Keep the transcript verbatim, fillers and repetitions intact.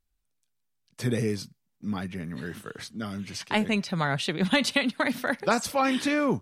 today is my January first. No, I'm just kidding. I think tomorrow should be my January first. That's fine too.